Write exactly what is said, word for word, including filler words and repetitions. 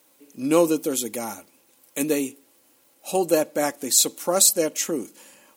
know that there's a God. And they hold that back. They suppress that truth.